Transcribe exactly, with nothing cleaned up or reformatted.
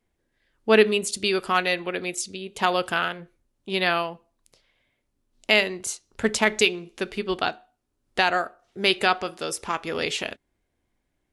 what it means to be Wakandan, what it means to be Talokan, you know, and protecting the people that that are make up of those populations.